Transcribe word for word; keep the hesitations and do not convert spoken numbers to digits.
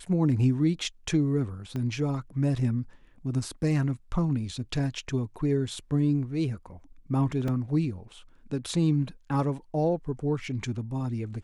Next morning he reached Two Rivers, and Jacques met him with a span of ponies attached to a queer spring vehicle mounted on wheels that seemed out of all proportion to the body of the